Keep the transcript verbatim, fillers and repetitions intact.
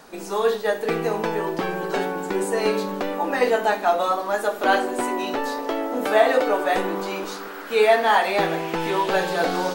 Hoje, dia trinta e um de outubro de dois mil e dezesseis, o mês já está acabando, mas a frase é a seguinte: um velho provérbio diz que é na arena que o gladiador